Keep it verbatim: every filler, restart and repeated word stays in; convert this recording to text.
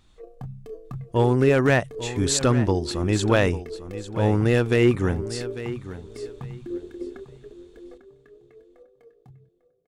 Only a wretch who stumbles on his way, only a vagrant.